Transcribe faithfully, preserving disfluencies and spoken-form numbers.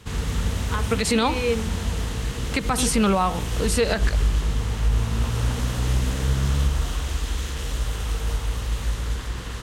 Así... Porque si no, ¿qué pasa si no lo hago?